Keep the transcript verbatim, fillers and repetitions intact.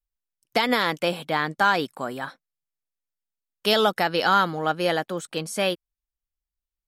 Tänään tehdään taikoja. Kello kävi aamulla vielä tuskin seit.